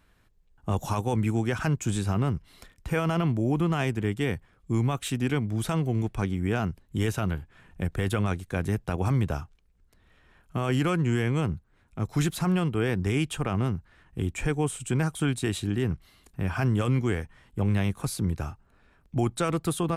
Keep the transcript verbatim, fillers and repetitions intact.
어, 과거 미국의 한 주지사는 태어나는 모든 아이들에게 음악 씨디를 무상 공급하기 위한 예산을 배정하기까지 했다고 합니다. 어, 이런 유행은 구십삼 년도에 네이처라는 이 최고 수준의 학술지에 실린 한 연구에 영향이 컸습니다. 모차르트 소나타